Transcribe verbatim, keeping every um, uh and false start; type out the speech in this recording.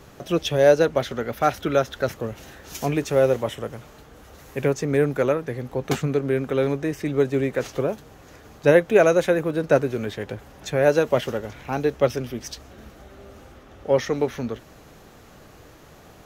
মাত্র ছয় হাজার পাঁচশো টাকা, ফার্স্ট টু লাস্ট কাজ করা, অনলি ছয় হাজার পাঁচশো টাকা। এটা হচ্ছে মেরুন কালার, দেখেন কত সুন্দর মেরুন কালারের মধ্যে সিলভার জরি কাজ করা। যারা একটু আলাদা শাড়ি খোঁজেন তাদের জন্য সেটা ছয় হাজার পাঁচশো টাকা, হান্ড্রেড পার্সেন্ট ফিক্সড, অসম্ভব সুন্দর।